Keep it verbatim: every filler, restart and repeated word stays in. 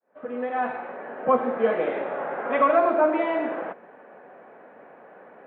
Primeras posiciones. Recordamos también